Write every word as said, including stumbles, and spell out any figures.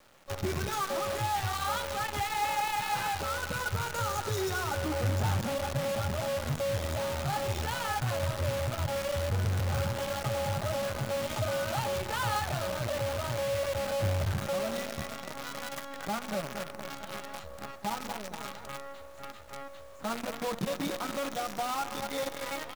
संग कोठे दी अंदर जा बात के